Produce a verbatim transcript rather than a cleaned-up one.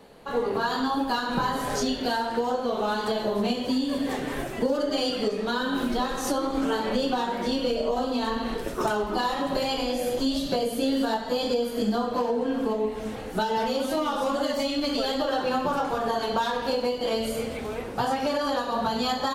Urbano, Campas, Chica, Córdoba, Giacometti, Gurney, Guzmán, Jackson, Randívar, Gibe, Oña, Paucar, Pérez, Quispe, Silva, Telles, Tinoco, Ulco, Valareso, aborde de inmediato el avión por la puerta de embarque B tres, pasajero de la compañía